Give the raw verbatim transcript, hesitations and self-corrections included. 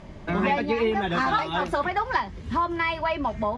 Vậy vậy, à, phải thật sự phải đúng là hôm nay quay một bộ